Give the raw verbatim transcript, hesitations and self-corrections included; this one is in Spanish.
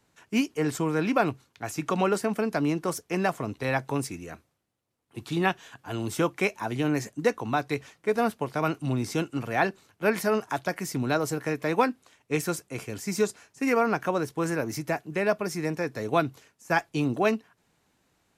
y el sur del Líbano, así como los enfrentamientos en la frontera con Siria. Y China anunció que aviones de combate que transportaban munición real realizaron ataques simulados cerca de Taiwán. Estos ejercicios se llevaron a cabo después de la visita de la presidenta de Taiwán, Tsai Ing-wen,